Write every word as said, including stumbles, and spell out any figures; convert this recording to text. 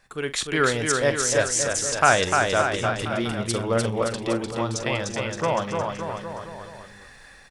could experience excess satiety without the inconvenience of learning what to do with one's hands when drawing.